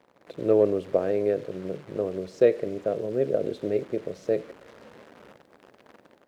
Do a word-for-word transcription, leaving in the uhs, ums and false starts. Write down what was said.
So no one was buying it, and no one was sick, and he thought, well, maybe I'll just make people sick